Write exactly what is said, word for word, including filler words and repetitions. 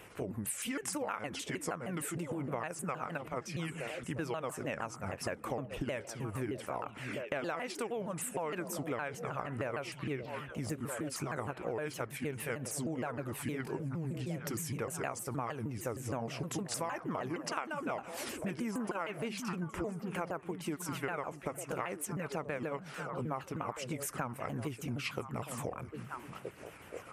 Um vier zu eins steht es am Ende für die Grün-Weißen nach einer Partie, die besonders in der ersten Halbzeit komplett wild war. Erleichterung und Freude zugleich nach einem Werder-Spiel. Diese Gefühlslage hat euch, hat vielen Fans so lange gefehlt und nun gibt es sie das erste Mal in dieser Saison schon zum zweiten Mal hintereinander. Mit diesen drei wichtigen Punkten katapultiert sich Werder auf Platz dreizehn der Tabelle und macht im Abstiegskampf einen wichtigen Schritt nach vorn.